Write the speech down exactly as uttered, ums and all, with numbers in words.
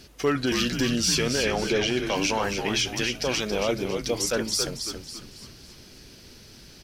Paul de Ville démissionne et est engagé par Jean Heinrich, directeur général des moteurs Salmson.